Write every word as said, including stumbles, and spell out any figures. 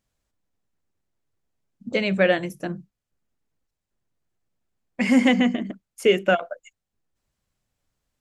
Jennifer Aniston. Sí, estaba.